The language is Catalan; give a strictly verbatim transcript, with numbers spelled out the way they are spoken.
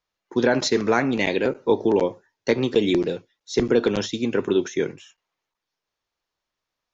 Podran ser en blanc i negre o color, tècnica lliure, sempre que no siguin reproduccions.